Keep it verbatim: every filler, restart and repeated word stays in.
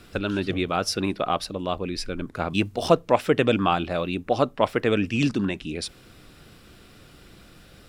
وسلم نے جب یہ بات سنی تو آپ صلی اللہ علیہ وسلم نے کہا یہ بہت پروفیٹیبل مال ہے اور یہ بہت پروفیٹیبل ڈیل تم نے کی ہے.